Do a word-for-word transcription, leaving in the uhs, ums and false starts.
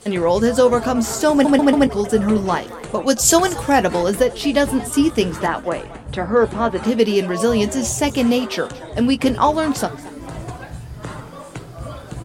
Ten-year-old has overcome so many obstacles in her life, but what's so incredible is that she doesn't see things that way. To her, positivity and resilience is second nature, and we can all learn something.